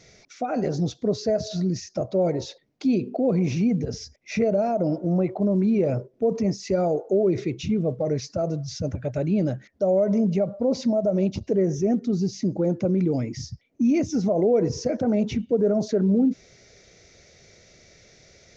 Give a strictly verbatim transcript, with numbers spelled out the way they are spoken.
falhas nos processos licitatórios que, corrigidas, geraram uma economia potencial ou efetiva para o estado de Santa Catarina da ordem de aproximadamente trezentos e cinquenta milhões. E esses valores certamente poderão ser muito